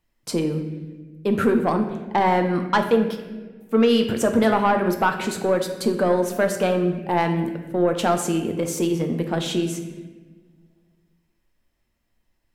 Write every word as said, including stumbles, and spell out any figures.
to improve on. Um, I think for me, so Pernilla Harder was back. She scored two goals first game um, for Chelsea this season because she's